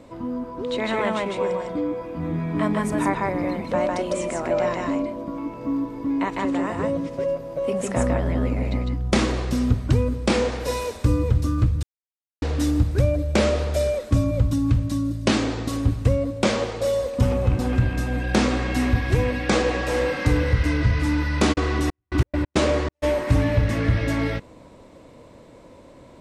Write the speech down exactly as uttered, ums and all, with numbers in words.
Journal entry one. Emma's partner, and five days ago I died. After that, things got really weird.